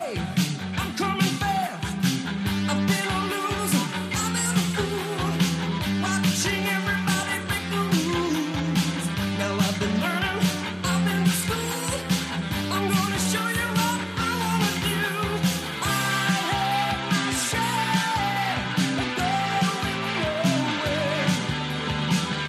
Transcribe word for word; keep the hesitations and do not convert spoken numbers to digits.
I'm coming fast. I've been a loser. I've been a fool. Watching everybody break the rules. Now I've been learning. I've been to school. I'm gonna show you what I wanna do. I had my share of going nowhere.